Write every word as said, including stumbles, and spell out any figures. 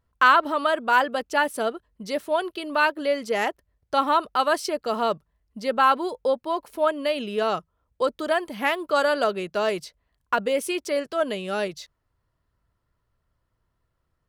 आब हमर बाल बच्चासब जे फोन किनबाक लेल जायत तँ हम अवश्य कहब जे बाबू ओप्पोक फोन नहि लिअ, ओ तुरन्त हैंग करय लगैत अछि आ बेसी चलितो नहि अछि।